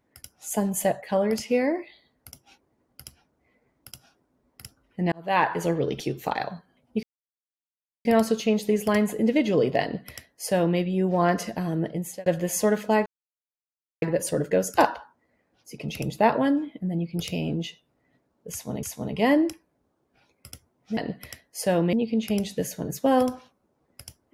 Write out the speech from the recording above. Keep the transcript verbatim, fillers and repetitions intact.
sunset colors here. And now that is a really cute file. You can also change these lines individually then. So maybe you want, um, instead of this sort of flag, that sort of goes up. So you can change that one, and then you can change this one, this one again. And then, so maybe you can change this one as well.